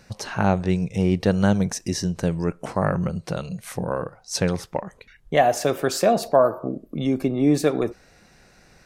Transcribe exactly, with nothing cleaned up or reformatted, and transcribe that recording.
Not having a Dynamics isn't a requirement then for SalesSpark. Yeah, so for SalesSpark, you can use it with